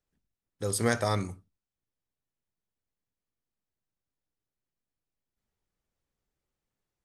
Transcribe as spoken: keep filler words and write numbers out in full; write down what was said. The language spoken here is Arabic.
لو سمعت عنه.